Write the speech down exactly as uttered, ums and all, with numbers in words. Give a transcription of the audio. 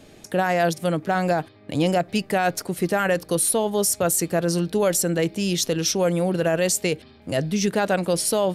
Kraja është vënë pranga në një nga pikat kufitare të Kosovës, pasi ka rezultuar se ndaj tij ishte lëshuar një urdhër arresti nga dy gjykata në Kosovë